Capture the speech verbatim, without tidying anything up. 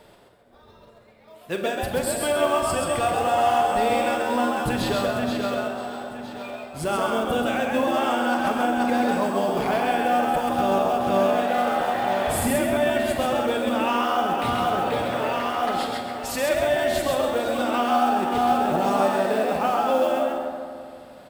ذبت باسم الوصل كرار دين الله انتشر زامط العدوان احمد قالهم بحيدر فخر سيفه يشطر بالمعارك سيفه يشطر بالمعارك رايه للحاول